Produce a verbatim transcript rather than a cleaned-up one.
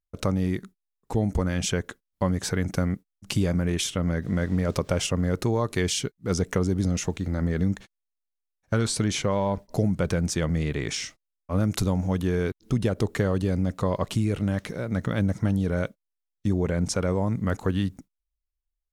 tani komponensek, amik szerintem kiemelésre, meg, meg méltatásra méltóak, és ezekkel azért bizonyos fokig nem élünk. Először is a kompetencia mérés. Nem tudom, hogy tudjátok-e, hogy ennek a, a kírnek, ennek, ennek mennyire jó rendszere van, meg hogy így